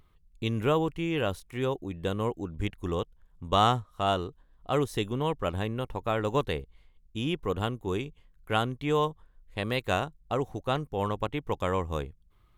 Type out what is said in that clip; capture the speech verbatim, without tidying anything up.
ইন্দ্ৰাৱতী ৰাষ্ট্ৰীয় উদ্যানৰ উদ্ভিদকূলত বাঁহ, শাল আৰু চেগুনৰ প্ৰাধান্য থকাৰ লগতে ই প্ৰধানকৈ ক্ৰান্তীয় সেমেকা আৰু শুকান পৰ্ণপাতী প্ৰকাৰৰ হয়।